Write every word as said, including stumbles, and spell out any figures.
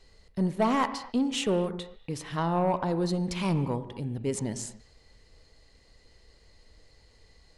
And that, in short, is how I was entangled in the business.